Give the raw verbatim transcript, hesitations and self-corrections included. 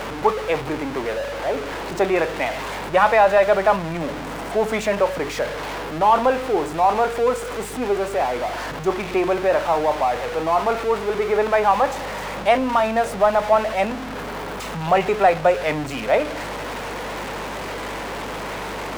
Put everything together, right. तो चलिए रखते हैं, यहाँ पे आ जाएगा बेटा mu, coefficient of friction. Normal force, normal force इसकी वजह से आएगा जो कि टेबल पे रखा हुआ पार्ट है। तो normal force will be given by how much, N minus one upon N multiplied by M G, right.